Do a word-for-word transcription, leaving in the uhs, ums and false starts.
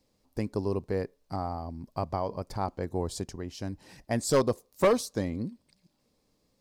think a little bit um, about a topic or a situation. And so the first thing